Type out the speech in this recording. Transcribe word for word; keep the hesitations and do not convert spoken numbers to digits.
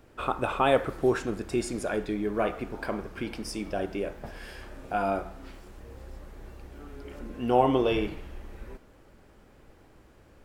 the higher proportion of the tastings that I do, you're right, people come with a preconceived idea. Uh, normally,